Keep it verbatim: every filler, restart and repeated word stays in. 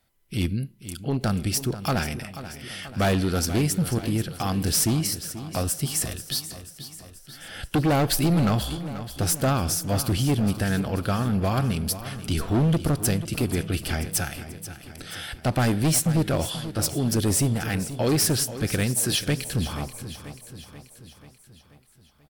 Eben, und dann bist du alleine, weil du das Wesen vor dir anders siehst als dich selbst. Du glaubst immer noch, dass das, was du hier mit deinen Organen wahrnimmst, die hundertprozentige Wirklichkeit sei. Dabei wissen wir doch, dass unsere Sinne ein äußerst begrenztes Spektrum haben.